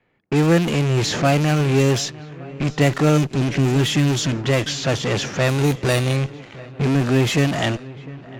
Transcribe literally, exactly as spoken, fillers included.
Even in his final years, he tackled controversial subjects such as family planning, immigration, and